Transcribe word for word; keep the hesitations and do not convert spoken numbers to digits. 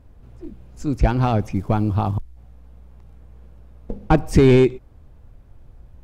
自强号、机关号，啊，这